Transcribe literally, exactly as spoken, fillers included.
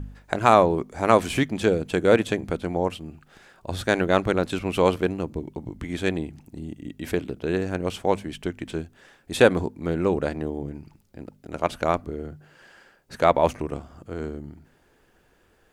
Han har jo, han har jo fysikken til at, til at gøre de ting, Patrick Mortensen. Og så skal han jo gerne på et eller andet tidspunkt så også vende og, og begive sig ind i, i, i feltet. Det er han jo også forholdsvis dygtig til. Især med, med Lå, der er han jo en, en, en ret skarp, øh, skarp afslutter. Øh.